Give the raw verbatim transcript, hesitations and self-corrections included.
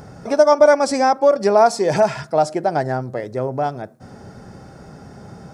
Kita compare sama Singapura, jelas ya kelas kita nggak nyampe, jauh banget.